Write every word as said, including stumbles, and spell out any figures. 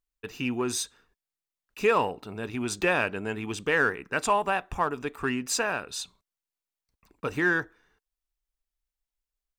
that he was killed and that he was dead and that he was buried. That's all that part of the creed says. But here,